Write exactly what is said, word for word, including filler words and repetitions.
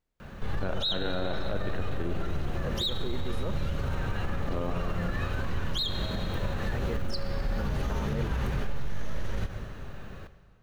لا انا قد كف ايد. قد كف ايد بالظبط. اه حاجه